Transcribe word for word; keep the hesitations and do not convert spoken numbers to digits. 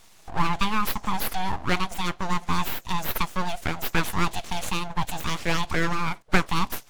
Well, they are supposed to. One example of this is the Fully Fund Special Education, which is a high dollar bucket.